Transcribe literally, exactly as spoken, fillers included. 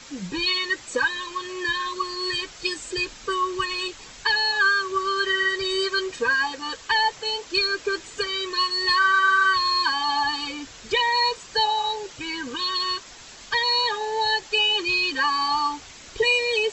Been a time when I will let you slip away. I wouldn't even try, but I think you could save my life. Just don't give up, I'm working it out. Please